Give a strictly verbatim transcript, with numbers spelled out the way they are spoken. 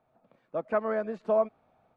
They'll come around this time.